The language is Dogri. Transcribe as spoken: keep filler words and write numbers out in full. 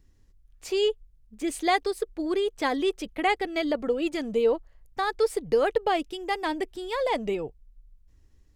छी। जिसलै तुस पूरी चाल्ली चिक्कड़ै कन्नै लबड़ोई जंदे ओ तां तुस डर्ट बाइकिंग दा नंद कि'यां लैंदे ओ?